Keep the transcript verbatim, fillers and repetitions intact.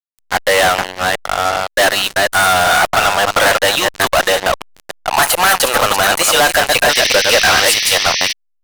ada yang uh, dari uh, apa namanya berada YouTube, ada yang macam-macam teman-teman. Nanti silakan kita lihat bagian analisis channel.